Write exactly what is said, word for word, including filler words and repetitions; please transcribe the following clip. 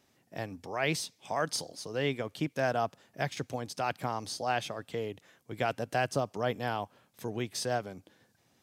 and Bryce Hartzell. So there you go. Keep that up. extrapoints.com slash arcade. We got that. That's up right now for week seven.